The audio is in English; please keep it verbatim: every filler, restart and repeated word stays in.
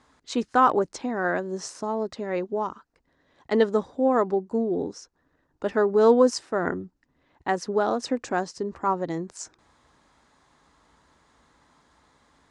She thought with terror of the solitary walk, and of the horrible ghouls, but her will was firm, as well as her trust in Providence.